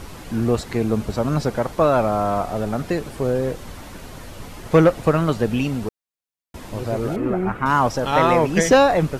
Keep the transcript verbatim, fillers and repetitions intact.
Los que lo empezaron a sacar para adelante fue, fue lo, fueron los de Blim, güey. O sea, la, la, ajá, o sea, ah, Televisa okay. empezó